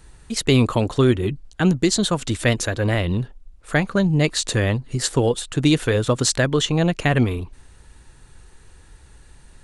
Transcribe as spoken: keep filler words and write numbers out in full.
This being concluded, and the business of defence at an end, Franklin next turned his thoughts to the affairs of establishing an academy.